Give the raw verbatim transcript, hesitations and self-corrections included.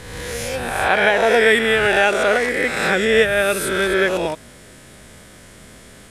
यार बैठा तो कहीं नहीं है बेटा यार, सड़क इतनी खाली है यार, सुबह सुबह